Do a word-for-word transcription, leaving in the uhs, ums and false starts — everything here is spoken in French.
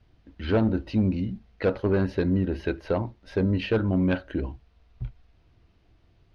Jean de Tinguy, quatre-vingt-cinq mille sept cents Saint-Michel-Mont-Mercure